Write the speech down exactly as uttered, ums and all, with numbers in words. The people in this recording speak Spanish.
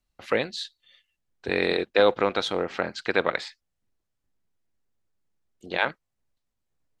Friends. Te, te hago preguntas sobre Friends. ¿Qué te parece? ¿Ya?